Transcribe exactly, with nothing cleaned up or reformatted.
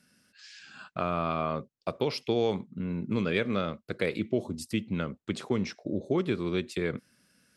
А, а то, что, ну, наверное, такая эпоха действительно потихонечку уходит, вот эти